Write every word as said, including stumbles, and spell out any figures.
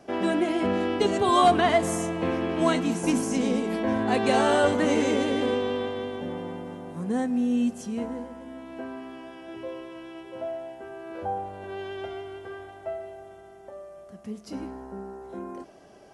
Donner des promesses moins difficiles à garder en amitié. T'appelles-tu?